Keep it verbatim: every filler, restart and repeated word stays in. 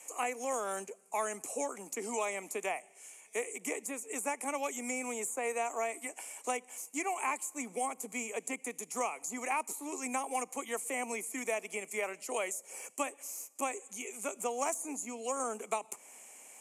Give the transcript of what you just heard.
I learned are important to who I am today. It, it just, is that kind of what you mean when you say that, right? Like, you don't actually want to be addicted to drugs. You would absolutely not want to put your family through that again if you had a choice. But, but you, the, the lessons you learned about